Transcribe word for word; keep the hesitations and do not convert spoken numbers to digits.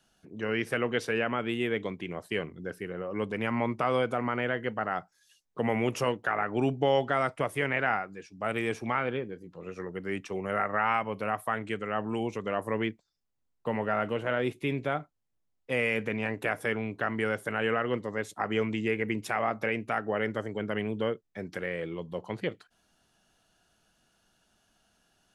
Yo hice lo que se llama D J de continuación, es decir, lo, lo tenían montado de tal manera que para, como mucho, cada grupo, cada actuación era de su padre y de su madre, es decir, pues eso es lo que te he dicho, uno era rap, otro era funky, otro era blues, otro era afrobeat, como cada cosa era distinta, eh, tenían que hacer un cambio de escenario largo, entonces había un D J que pinchaba treinta, cuarenta, cincuenta minutos entre los dos conciertos.